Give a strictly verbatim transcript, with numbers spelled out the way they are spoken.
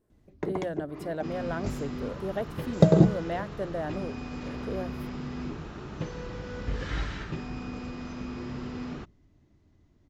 Det er, når vi taler mere langsigtet. Det er rigtig fint at komme ud og mærke den der nu. Det er